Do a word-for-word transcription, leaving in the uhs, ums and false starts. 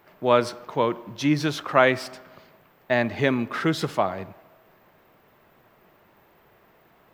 was, quote, Jesus Christ and Him crucified.